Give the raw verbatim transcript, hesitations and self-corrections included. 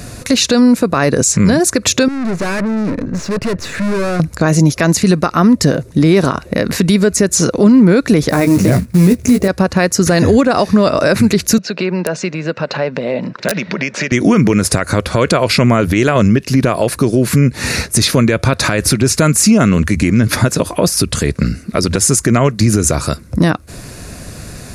Stimmen für beides. Hm. Ne? Es gibt Stimmen, die sagen, es wird jetzt für, weiß ich nicht, ganz viele Beamte, Lehrer, für die wird es jetzt unmöglich eigentlich, ja. Mitglied der Partei zu sein oder auch nur öffentlich zuzugeben, dass sie diese Partei wählen. Ja, die, die C D U im Bundestag hat heute auch schon mal Wähler und Mitglieder aufgerufen, sich von der Partei zu distanzieren und gegebenenfalls auch auszutreten. Also das ist genau diese Sache. Ja.